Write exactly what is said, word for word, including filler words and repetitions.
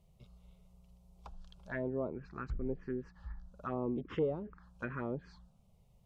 And right, this last one, this is um, IKEA, the house.